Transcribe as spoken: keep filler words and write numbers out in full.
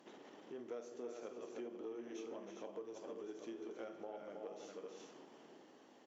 Investors have a fear bullish on the company's ability to add more members.